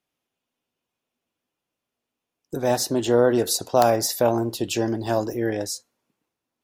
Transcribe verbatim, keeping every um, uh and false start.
The vast majority of supplies fell into German-held areas.